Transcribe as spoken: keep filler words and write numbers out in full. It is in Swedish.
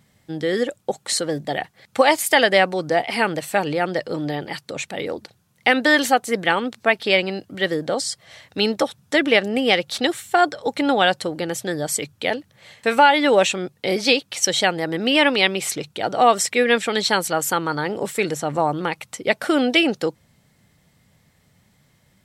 dyr och så vidare. På ett ställe där jag bodde hände följande under en ettårsperiod. En bil sattes i brand på parkeringen bredvid oss. Min dotter blev nerknuffad och några tog hennes nya cykel. För varje år som gick så kände jag mig mer och mer misslyckad, avskuren från en känsla av sammanhang och fylldes av vanmakt. Jag kunde inte